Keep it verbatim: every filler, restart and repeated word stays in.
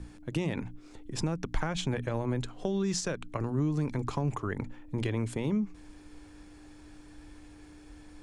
Again, is not the passionate element wholly set on ruling and conquering and getting fame?